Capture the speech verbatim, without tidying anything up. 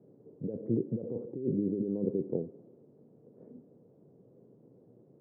d'apporter des éléments de réponse.